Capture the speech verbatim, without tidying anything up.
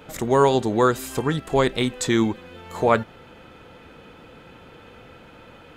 world worth three point eight two quad